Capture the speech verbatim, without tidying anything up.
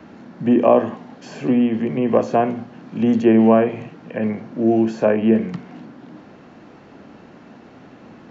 B R Sreenivasan, Lee J Y, and Wu Tsai Yen.